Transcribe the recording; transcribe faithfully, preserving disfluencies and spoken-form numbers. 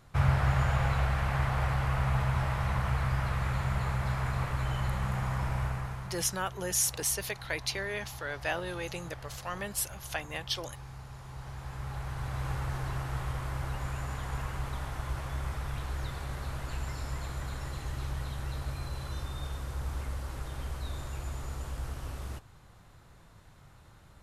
Does not list specific criteria for evaluating the performance of financial